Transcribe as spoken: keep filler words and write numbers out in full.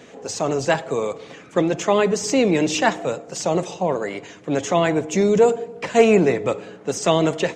the son of Zakur. From the tribe of Simeon, Shaphat, the son of Hori. From the tribe of Judah, Caleb, the son of Jephunneh.